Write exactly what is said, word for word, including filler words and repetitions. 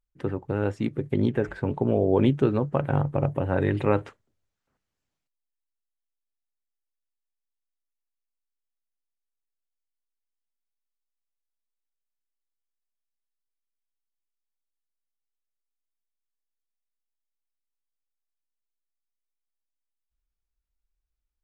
o cosas así pequeñitas que son como bonitos, ¿no? Para, para pasar el rato.